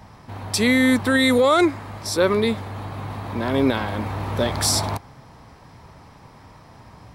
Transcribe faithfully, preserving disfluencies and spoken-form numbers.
two three one, seventy, ninety-nine. Thanks.